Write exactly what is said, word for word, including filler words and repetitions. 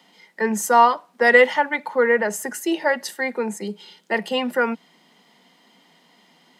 and saw that it had recorded a sixty hertz frequency that came from